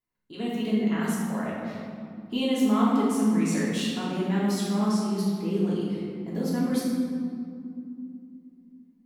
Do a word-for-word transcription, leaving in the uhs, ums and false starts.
even if he didn't ask for it. He and his mom did some research on the amount of straws used daily, and those numbers